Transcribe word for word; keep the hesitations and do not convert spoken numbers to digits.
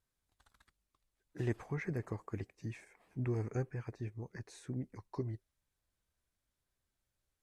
Les projets d'accord collectif doivent impérativement être soumis au comité.